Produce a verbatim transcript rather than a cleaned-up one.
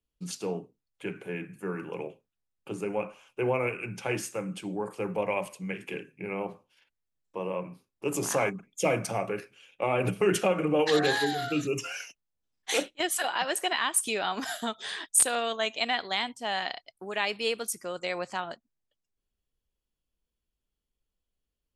and still get paid very little because they want they want to entice them to work their butt off to make it, you know. But um, that's a side side topic. Uh, I know we're talking about where to visit. Yeah, so I was going to ask you, um, so like in Atlanta, would I be able to go there without